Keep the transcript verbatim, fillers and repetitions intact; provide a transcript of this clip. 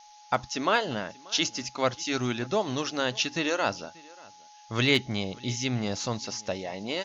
Оптимально чистить квартиру или дом нужно четыре раза. В летнее и зимнее солнцестояние